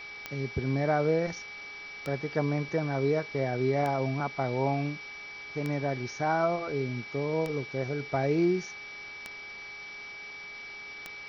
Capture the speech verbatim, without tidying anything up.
eh, primera vez prácticamente en la vida que había un apagón generalizado en todo lo que es el país.